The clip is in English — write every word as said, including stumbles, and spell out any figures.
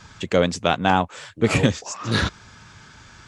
should go into that now because no.